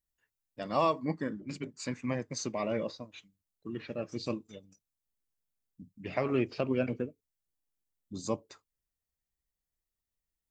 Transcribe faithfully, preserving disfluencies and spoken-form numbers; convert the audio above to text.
يعني اه ممكن بنسبة تسعين في المية يتنصب عليا اصلا، عشان كل شارع فيصل يعني بيحاولوا يكسبوا يعني كده. بالظبط.